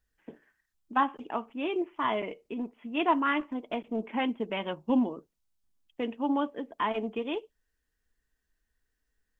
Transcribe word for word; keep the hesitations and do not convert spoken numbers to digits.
Was ich auf jeden Fall in, zu jeder Mahlzeit essen könnte, wäre Hummus. Ich finde, Hummus ist ein Gericht,